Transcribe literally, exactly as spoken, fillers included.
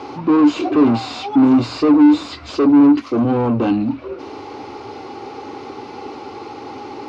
those space may service segment for more than